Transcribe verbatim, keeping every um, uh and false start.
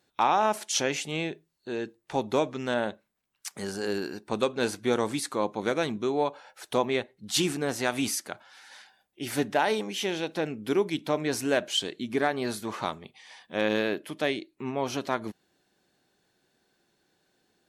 a wcześniej podobne, podobne zbiorowisko opowiadań było w tomie Dziwne zjawiska. I wydaje mi się, że ten drugi tom jest lepszy, Igranie z duchami. Tutaj może tak